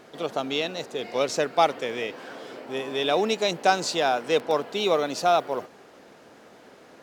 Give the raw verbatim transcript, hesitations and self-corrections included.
Nosotros también este, poder ser parte de, de, de la única instancia deportiva organizada por los